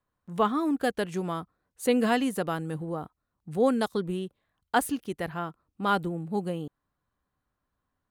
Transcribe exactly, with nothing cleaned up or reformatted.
وہاں ان کا ترجمہ سنگھالی زبان میں ہوا وہ نقل بھی اصل کی طرح معدوم ہو گئیں ۔